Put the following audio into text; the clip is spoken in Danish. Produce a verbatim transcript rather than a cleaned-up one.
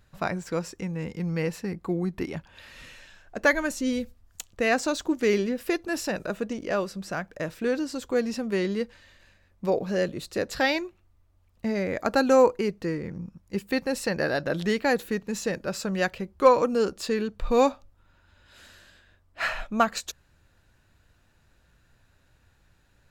Faktisk også en, en masse gode idéer. Og der kan man sige, da jeg så skulle vælge fitnesscenter, fordi jeg jo som sagt er flyttet, så skulle jeg ligesom vælge, hvor havde jeg lyst til at træne. Øh, og der lå et, øh, et fitnesscenter, eller der ligger et fitnesscenter, som jeg kan gå ned til på maks